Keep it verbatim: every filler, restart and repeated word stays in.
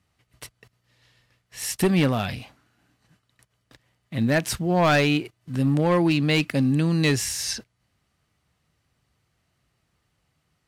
stimuli. And that's why the more we make a newness